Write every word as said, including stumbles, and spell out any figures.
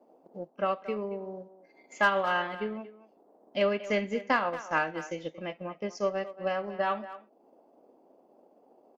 o próprio salário é oitocentos e tal, sabe? Ou seja, como é que uma pessoa vai, vai alugar um